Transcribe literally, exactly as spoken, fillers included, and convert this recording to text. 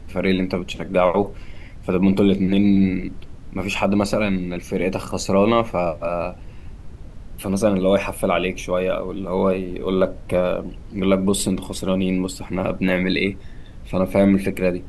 الفريق اللي انت بتشجعه، فتبقوا انتوا الاتنين مفيش حد مثلا فرقتك خسرانة، ف فمثلا اللي هو يحفل عليك شوية، أو اللي هو يقول لك يقول لك بص انتوا خسرانين، بص احنا بنعمل ايه. فأنا فاهم الفكرة دي.